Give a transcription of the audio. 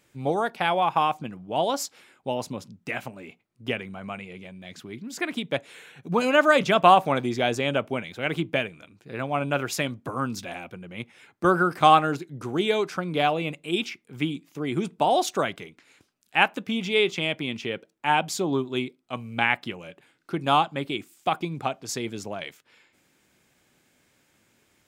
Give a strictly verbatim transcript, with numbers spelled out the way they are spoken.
Morikawa, Hoffman, Wallace. Wallace most definitely getting my money again next week. I'm just going to keep bet. Whenever I jump off one of these guys, they end up winning. So I got to keep betting them. I don't want another Sam Burns to happen to me. Berger, Connors, Griot, Tringali, and H V three. Who's ball striking at the P G A Championship? Absolutely immaculate. Could not make a fucking putt to save his life.